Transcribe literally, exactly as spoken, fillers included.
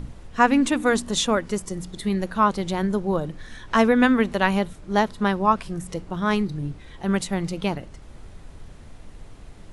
Having traversed the short distance between the cottage and the wood, I remembered that I had left my walking stick behind me and returned to get it.